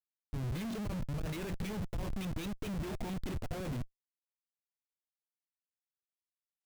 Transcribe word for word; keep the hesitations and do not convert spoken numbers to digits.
de uma maneira triunfal que ninguém entendeu como que ele parou ali.